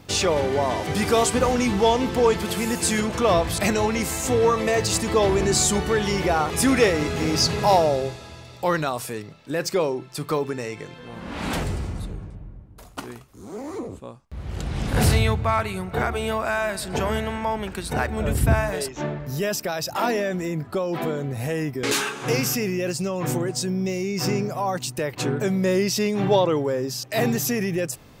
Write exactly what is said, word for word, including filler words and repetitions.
Show up. Because with only one point between the two clubs and only four matches to go in the Superliga, today is all or nothing. Let's go to Copenhagen. One, two, three, four. In your body, I'm grabbing your ass, enjoying the moment cause life moves fast. Yes guys, I am in Copenhagen, a city that is known for its amazing architecture, amazing waterways, and the city that's